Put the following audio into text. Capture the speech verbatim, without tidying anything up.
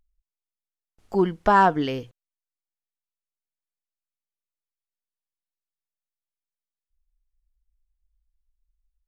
culpable,